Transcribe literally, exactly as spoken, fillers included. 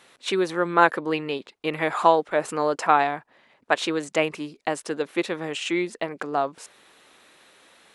She was remarkably neat in her whole personal attire, but she was dainty as to the fit of her shoes and gloves.